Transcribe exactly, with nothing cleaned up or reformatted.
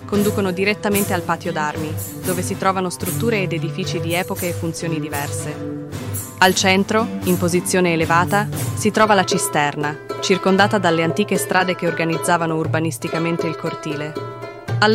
conducono direttamente al patio d'armi, dove si trovano strutture ed edifici di epoche e funzioni diverse. Al centro, in posizione elevata, si trova la cisterna, circondata dalle antiche strade che organizzavano urbanisticamente il cortile.